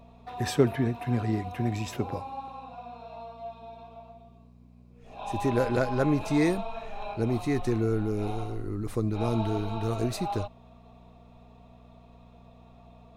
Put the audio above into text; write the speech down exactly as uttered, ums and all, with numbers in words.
Et seul, tu, tu n'es rien, tu n'existes pas. C'était la, la, l'amitié, l'amitié était le, le, le fondement de, de la réussite.